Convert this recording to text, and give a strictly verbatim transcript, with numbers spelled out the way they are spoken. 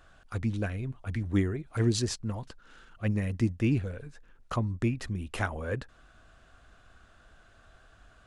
I be lame, I be weary, I resist not, I ne'er did thee hurt, come beat me, coward.